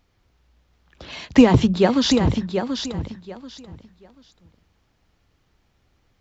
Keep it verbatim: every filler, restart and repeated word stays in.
Ты офигела, что ли? Ты офигела, что ли?